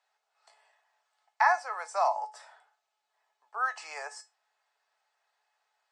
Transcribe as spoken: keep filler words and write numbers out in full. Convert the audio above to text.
As a result, Bergius